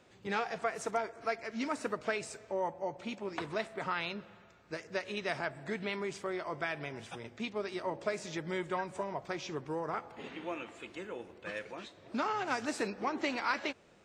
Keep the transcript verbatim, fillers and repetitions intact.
You know, if it's about, like, you must have a place or, or people that you've left behind that, that either have good memories for you or bad memories for you. People that you, or places you've moved on from, or place you were brought up. You want to forget all the bad ones? No, no, listen, one thing I think...